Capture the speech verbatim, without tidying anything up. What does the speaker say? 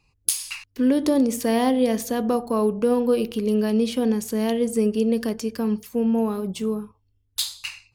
Pluto ni sayari ya saba kwa udongo ikilinganishwa na sayari zingine katika mfumo wa jua.